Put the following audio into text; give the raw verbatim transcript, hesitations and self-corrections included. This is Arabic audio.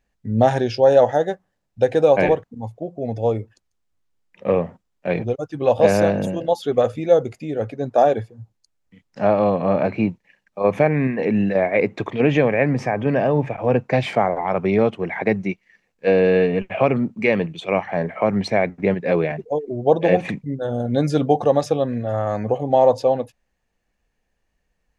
مهري شويه او حاجه، ده كده يعتبر ايوه. كان مفكوك ومتغير. اه. ايوه. ودلوقتي بالاخص يعني السوق اه. المصري بقى فيه لعب كتير، اكيد انت عارف يعني. اه. اه. آه، اكيد. هو فعلا الع- التكنولوجيا والعلم ساعدونا قوي في حوار الكشف على العربيات والحاجات دي. آه الحوار جامد بصراحة، يعني الحوار مساعد جامد قوي يعني. وبرضه آه ممكن في. ننزل بكره مثلا، نروح المعرض سوا.